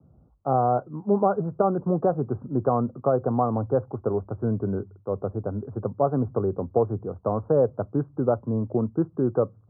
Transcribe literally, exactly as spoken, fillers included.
Ää, mun, siis tämä on nyt mun käsitys, mikä on kaiken maailman keskustelusta syntynyt tota, sitä, sitä vasemmistoliiton positiosta, on se, että pystyvät, niin kuin, pystyykö